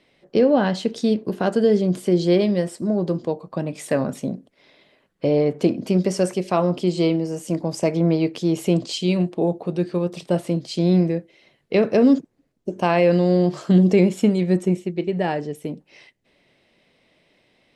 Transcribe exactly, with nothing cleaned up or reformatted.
Eu acho que o fato da gente ser gêmeas muda um pouco a conexão, assim. É, tem, tem pessoas que falam que gêmeos, assim, conseguem meio que sentir um pouco do que o outro tá sentindo. Eu, eu não, tá? Eu não, não tenho esse nível de sensibilidade, assim.